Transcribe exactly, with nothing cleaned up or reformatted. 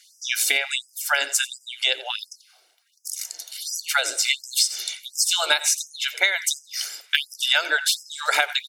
you know, family, friends, and you get what? Presents. You're still in that stage of parenting. The younger, you're having to